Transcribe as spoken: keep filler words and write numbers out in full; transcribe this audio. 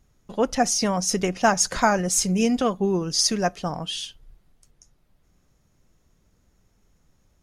La rotation se déplace car le cylindre roule sous la planche.